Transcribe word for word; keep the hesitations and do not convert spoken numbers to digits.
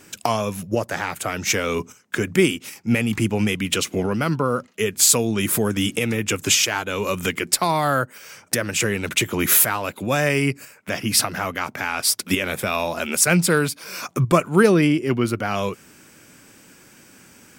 of what the halftime show could be. Many people maybe just will remember it solely for the image of the shadow of the guitar, demonstrating in a particularly phallic way that he somehow got past the N F L and the censors. But really, it was about